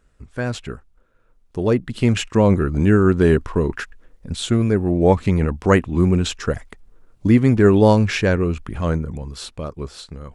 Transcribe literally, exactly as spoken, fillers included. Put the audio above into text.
and faster. The light became stronger the nearer they approached, and soon they were walking in a bright, luminous track, leaving their long shadows behind them on the spotless snow.